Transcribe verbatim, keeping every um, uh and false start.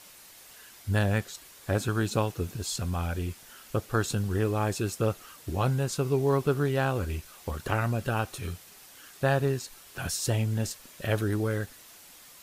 Next, as a result of this samadhi, the person realizes the oneness of the world of reality, or dharma dhatu, that is, the sameness everywhere